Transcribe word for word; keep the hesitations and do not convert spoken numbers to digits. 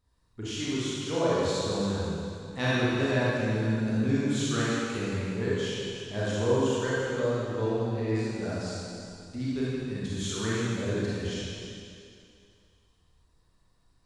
But she was joyous till noon, and with then at the noon a new strength came, which, as rose-pricked above the golden haze of dusk, deepened into serene meditation.